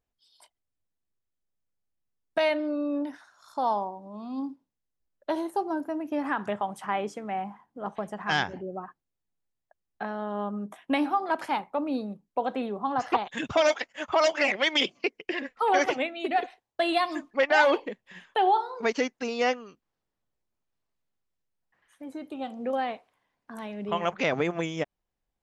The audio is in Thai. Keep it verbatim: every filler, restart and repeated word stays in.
เป็นของเอ้ยก็มันก็เมื่อกี้ถามเป็นของใช้ใช่ไหมเราควรจะถามอ่า อะไรดีวะเอ่อในห้องรับแขกก็มีปกติอยู่ห้องรับแขก ห้องรับห้องรับแขกไม่มี ห้องรับแขกไม่มีด้วยเตียง ไม่น่าเอ้ยแต่ว่าห้องไม่ใช่เตียงไม่ใช่เตียงด้วยอะไรอยู่ดีอะ ห้องรับแขกไม่มีอ่ะ